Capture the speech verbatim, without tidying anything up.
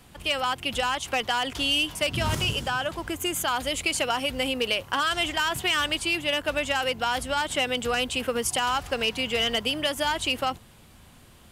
के वाक़ की जांच पड़ताल की। सिक्योरिटी इदारों को किसी साजिश के शवाहिद नहीं मिले। अहम इजलास में army chief general Qamar Javed Bajwa, chairman joint chief of staff committee general Nadeem Raza, chief of